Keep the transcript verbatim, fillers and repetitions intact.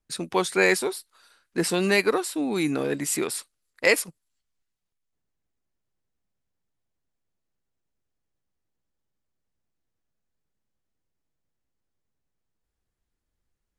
Es un postre de esos, de esos negros, uy, no, delicioso. Eso.